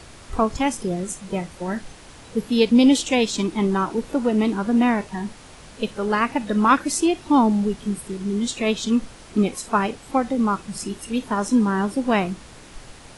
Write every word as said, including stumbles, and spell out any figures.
Protest is, therefore, with the administration and not with the women of America. If the lack of democracy at home weakens the administration in its fight for democracy three thousand miles away,